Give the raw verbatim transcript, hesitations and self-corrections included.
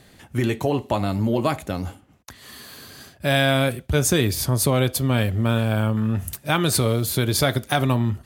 Ville Kolpanen, målvakten. Eh, precis, han sa det till mig. Men, eh, ja, men så, så är det säkert, även om